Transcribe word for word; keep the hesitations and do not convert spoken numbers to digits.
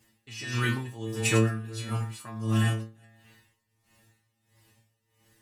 Removal of the children of Israel from the land.